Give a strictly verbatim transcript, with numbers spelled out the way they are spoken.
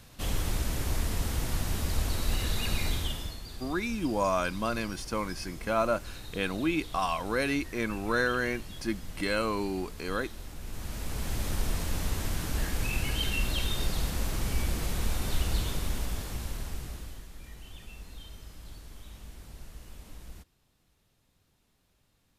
Rewind. My name is Tony Sincata, and we are ready and raring to go. All right.